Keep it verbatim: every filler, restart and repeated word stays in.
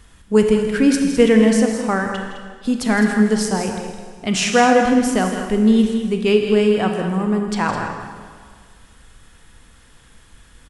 With increased bitterness of heart, he turned from the sight, and shrouded himself beneath the gateway of the Norman Tower.